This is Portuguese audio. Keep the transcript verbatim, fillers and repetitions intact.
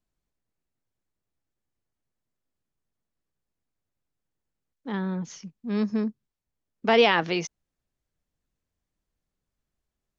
Ah, sim. Uhum. Variáveis.